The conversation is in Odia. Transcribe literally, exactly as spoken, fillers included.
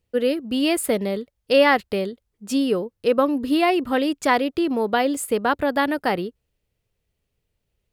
ରେ ବିଏସ୍‌ଏନ୍‌ଏଲ୍, ଏୟାରଟେଲ୍, ଜିଓ ଏବଂ ଭିଆଇ ଭଳି ଚାରିଟି ମୋବାଇଲ୍ ସେବା ପ୍ରଦାନକାରୀ